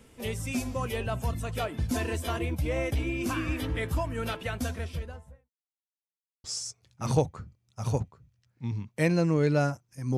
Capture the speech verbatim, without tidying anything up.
Nei simboli e la forza che hai per restare in piedi e come una pianta cresce dal... החוק, החוק. אין לנו אלא